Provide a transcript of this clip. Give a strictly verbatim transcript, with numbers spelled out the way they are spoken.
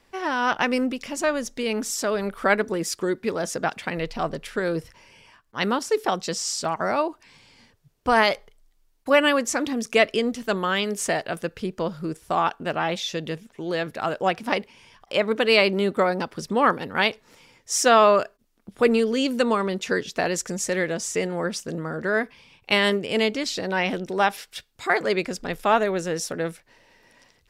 Yeah, I mean, because I was being so incredibly scrupulous about trying to tell the truth, I mostly felt just sorrow. But when I would sometimes get into the mindset of the people who thought that I should have lived, other, like if I'd, everybody I knew growing up was Mormon, right? So when you leave the Mormon church, that is considered a sin worse than murder. And in addition, I had left partly because my father was a sort of